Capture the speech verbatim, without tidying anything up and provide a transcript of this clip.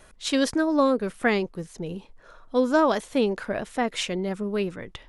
She was no longer frank with me, although I think her affection never wavered.